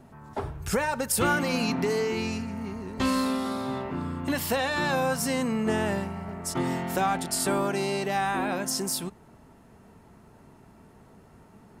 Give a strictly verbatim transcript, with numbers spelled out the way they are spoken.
Probably twenty days and a thousand nights. Thought you'd sorted out since we